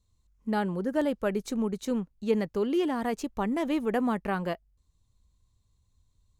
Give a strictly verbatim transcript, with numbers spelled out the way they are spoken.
நான் முதுகலை படிச்சு முடிச்சும் என்ன தொல்லியல் ஆராய்ச்சி பண்ணவே விட மாட்றாங்க.